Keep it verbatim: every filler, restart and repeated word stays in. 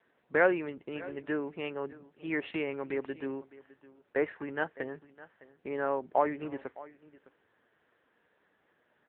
barely even anything to do. He ain't gonna, he or she ain't gonna be able to do basically nothing. You know, all you need is a